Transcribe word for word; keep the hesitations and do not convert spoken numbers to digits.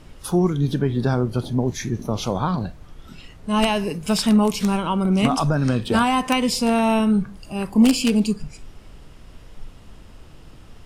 Voeren niet een beetje duidelijk dat die motie het wel zou halen? Nou ja, het was geen motie, maar een amendement. Een amendement, ja. Nou ja, tijdens de uh, uh, commissie hebben we natuurlijk